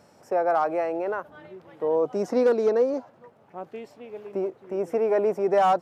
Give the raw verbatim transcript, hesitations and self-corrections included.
से अगर आगे आएंगे ना तो तीसरी गली है ना ये? हाँ तीसरी गली ती, तीसरी गली सीधे आज